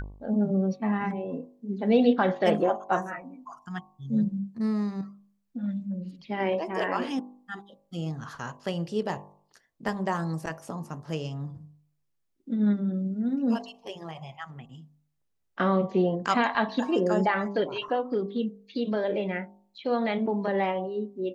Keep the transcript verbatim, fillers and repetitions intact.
เออใช่อืมมันจะไม่มีคอนเสิร์ตเยอะเป็นของประมาณเนี้ยของสมัยนี้อืมอืมอืมใช่ถ้าใช่เกิดว่าให้นำอีกเพลงเหรอคะเพลงที่แบบดังๆสักสองสามเพลงอืพี่ว่ามมีเพลงอะไรแนะนำไหมเอาจริงเอาถ้าเอาคิดถึงให้ก้อยดังสุดนี่ก็คือพี่พี่เบิร์ดเลยนะช่วงนั้นบูมเบอแรงนี่ฮิต